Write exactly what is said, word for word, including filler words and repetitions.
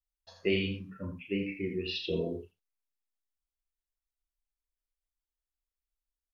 being completely restored.